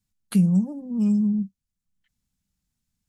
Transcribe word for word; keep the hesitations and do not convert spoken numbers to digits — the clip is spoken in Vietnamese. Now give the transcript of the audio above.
kiểu